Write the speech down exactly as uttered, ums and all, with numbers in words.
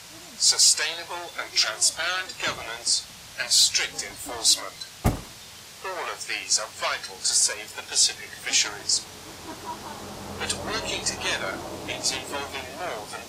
sustainable and transparent governance, and strict enforcement. All of these are vital to save the Pacific fisheries. But working together means involving more than